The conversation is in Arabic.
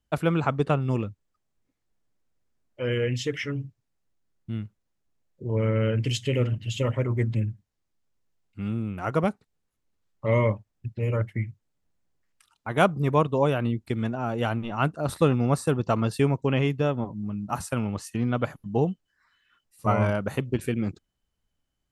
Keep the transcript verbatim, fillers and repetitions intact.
الافلام اللي حبيتها لنولان. انسبشن امم وانترستيلر. انترستيلر حلو جدا. امم عجبك؟ اه، انت ايه رايك فيه؟ عجبني برضو اه يعني يمكن من آه يعني عند اصلا الممثل بتاع ماسيو ماكونهي ده م- من احسن الممثلين اللي انا بحبهم. اه، فبحب الفيلم انت.